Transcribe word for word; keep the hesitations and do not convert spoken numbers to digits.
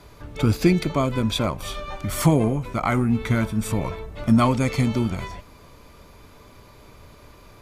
to think about themselves before the Iron Curtain fall. And now they can do that.